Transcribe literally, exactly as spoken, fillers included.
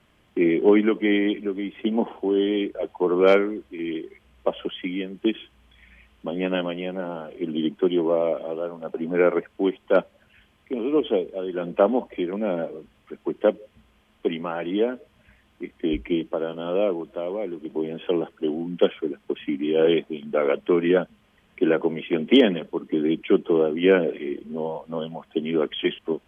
Eh, hoy lo que lo que hicimos fue acordar eh, pasos siguientes. Mañana mañana el directorio va a dar una primera respuesta que nosotros adelantamos que era una respuesta primaria, este, que para nada agotaba lo que podían ser las preguntas o las posibilidades de indagatoria que la comisión tiene, porque de hecho todavía eh, no, no hemos tenido acceso